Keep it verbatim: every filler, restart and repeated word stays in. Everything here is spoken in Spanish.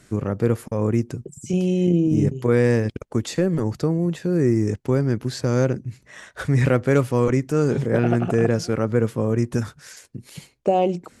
tu rapero favorito. Y Sí, después lo escuché, me gustó mucho y después me puse a ver a mi rapero favorito, realmente era su rapero favorito. tal